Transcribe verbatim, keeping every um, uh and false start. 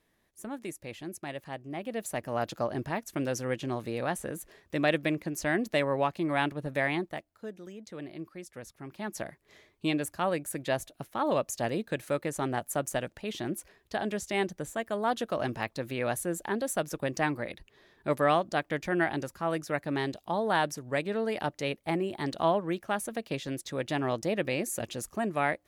Some of these patients might have had negative psychological impacts from those original V O Ss. They might have been concerned they were walking around with a variant that could lead to an increased risk from cancer. He and his colleagues suggest a follow-up study could focus on that subset of patients to understand the psychological impact of V O Ss and a subsequent downgrade. Overall, Doctor Turner and his colleagues recommend all labs regularly update any and all reclassifications to a general database, such as ClinVar,